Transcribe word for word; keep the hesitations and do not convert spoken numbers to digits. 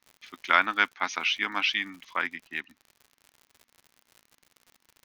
für kleinere Passagiermaschinen freigegeben.